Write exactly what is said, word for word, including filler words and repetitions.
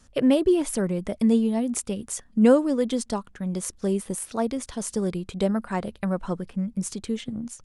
It may be asserted that in the United States, no religious doctrine displays the slightest hostility to democratic and republican institutions.